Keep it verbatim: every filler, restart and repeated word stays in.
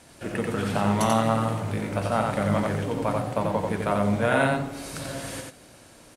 Duduk bersama lintas agama gitu, para tokoh kita undang.